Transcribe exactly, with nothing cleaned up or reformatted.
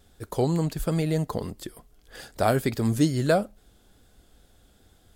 kom de till familjen Kontio. Där fick de vila